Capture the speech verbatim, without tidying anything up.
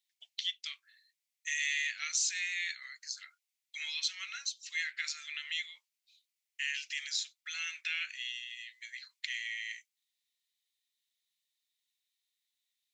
poquito. Eh, hace, ¿qué será? Como dos semanas fui a casa de un amigo. Él tiene su planta y me dijo que